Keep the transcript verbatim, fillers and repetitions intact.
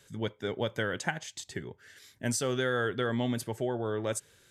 what the what they're attached to. And so there are there are moments before where let's